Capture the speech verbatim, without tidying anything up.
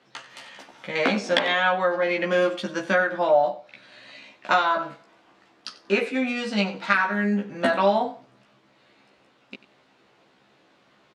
Okay, so now we're ready to move to the third hole. Um, if you're using patterned metal,